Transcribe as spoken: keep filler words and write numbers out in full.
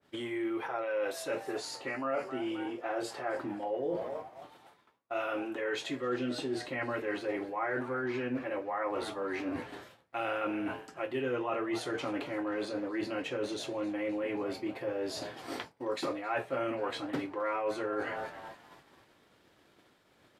you how to set this camera up, the Aztec Mole. Um, there's two versions to this camera. There's a wired version and a wireless version. Um, I did a lot of research on the cameras, and the reason I chose this one mainly was because it works on the iPhone, it works on any browser.